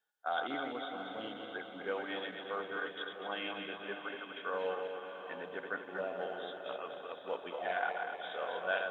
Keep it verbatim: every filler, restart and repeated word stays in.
Uh, even with some links that can go in and further explain the different control and the different levels of, of what we have. So that